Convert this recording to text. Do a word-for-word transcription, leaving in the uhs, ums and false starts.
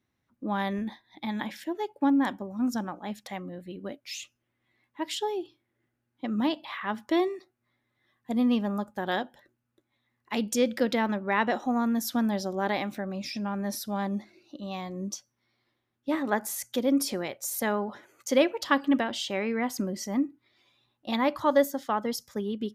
one, and I feel like one that belongs on a Lifetime movie, which actually it might have been. I didn't even look that up. I did go down the rabbit hole on this one. There's a lot of information on this one, and yeah, let's get into it. So today we're talking about Sherry Rasmussen, and I call this a father's plea